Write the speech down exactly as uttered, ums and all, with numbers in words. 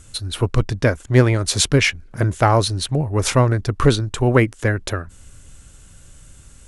Thousands were put to death merely on suspicion, and thousands more were thrown into prison to await their turn.